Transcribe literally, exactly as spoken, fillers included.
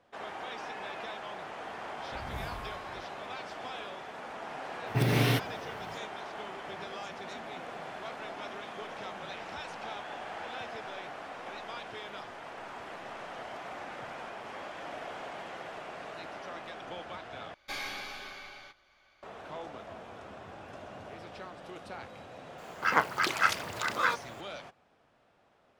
Attack. Work.